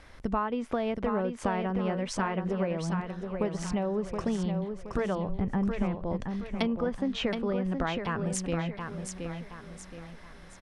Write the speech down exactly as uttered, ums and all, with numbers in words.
The bodies lay at the, the roadside on the other side of the railing, where the snow was clean, brittle, and untrampled, and glistened cheerfully in the bright atmosphere.